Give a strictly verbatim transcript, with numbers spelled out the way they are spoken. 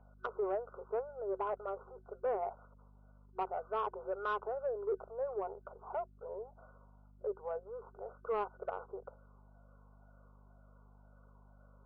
but you're anxious only about my future birth. But as that is a matter in which no one can help me, it was useless to ask about it.